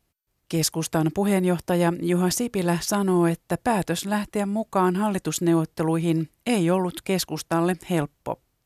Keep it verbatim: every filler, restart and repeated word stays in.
Keskustan puheenjohtaja Juha Sipilä sanoo, että päätös lähteä mukaan hallitusneuvotteluihin ei ollut keskustalle helppo.